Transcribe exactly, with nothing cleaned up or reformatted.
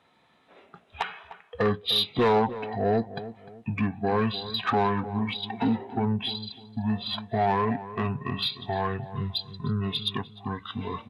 At startup, device drivers opens this file and assign it in a separate letter.